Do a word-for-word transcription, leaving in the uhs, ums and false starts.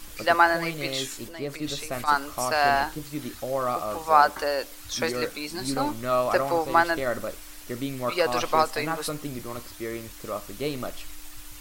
для мене найбільш, найбільший фан – це купувати щось для бізнесу. Типу, в мене є дуже багато інвестицій.